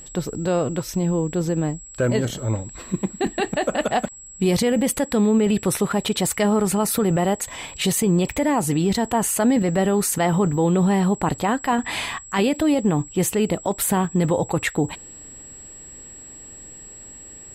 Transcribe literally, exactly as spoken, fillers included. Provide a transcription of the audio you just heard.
do, do, do sněhu, do zimy. Téměř ano. Věřili byste tomu, milí posluchači Českého rozhlasu Liberec, že si některá zvířata sami vyberou svého dvounohého parťáka? A je to jedno, jestli jde o psa nebo o kočku.